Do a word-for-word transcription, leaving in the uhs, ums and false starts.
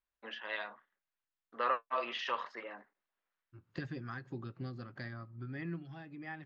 مش هيعرف. ده رأيي الشخصي يعني. متفق معاك في وجهة نظرك، ايوه، بما انه مهاجم يعني